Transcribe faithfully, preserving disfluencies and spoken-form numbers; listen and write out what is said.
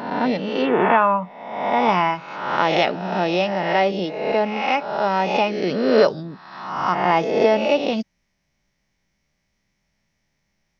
có những cái rủi ro, đó là ở dạo thời gian gần đây thì trên các uh, trang tuyển dụng hoặc là trên các trang